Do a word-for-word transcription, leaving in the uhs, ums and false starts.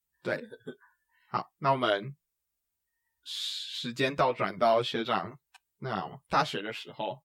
对，好，那我们时间倒转到学长那大学的时候，